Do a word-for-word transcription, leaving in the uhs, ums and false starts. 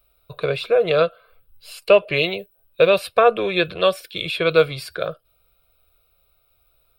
określenia stopień rozpadu jednostki i środowiska.